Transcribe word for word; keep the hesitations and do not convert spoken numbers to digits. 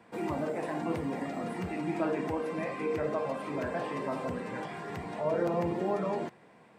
mother के sample related positive, जिनकी कल रिपोर्ट्स में एक लड़का पॉजिटिव आया था छः साल का बच्चा, और वो लोग